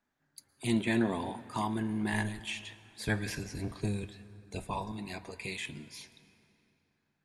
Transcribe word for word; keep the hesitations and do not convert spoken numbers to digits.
In general, common managed services include the following applications.